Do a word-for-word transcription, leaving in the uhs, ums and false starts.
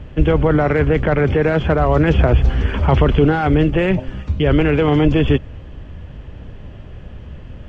Por la red de carreteras aragonesas, afortunadamente, y al menos de momento,